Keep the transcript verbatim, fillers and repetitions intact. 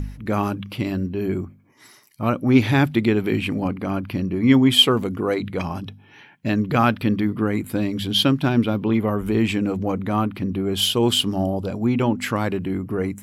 God can do. Uh, we have to get a vision what God can do. You know, we serve a great God, and God can do great things. And sometimes I believe our vision of what God can do is so small that we don't try to do great